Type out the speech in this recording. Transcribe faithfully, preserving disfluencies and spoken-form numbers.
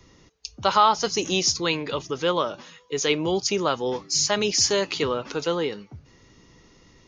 The heart of the east wing of the villa is a multi-level, semi-circular pavilion.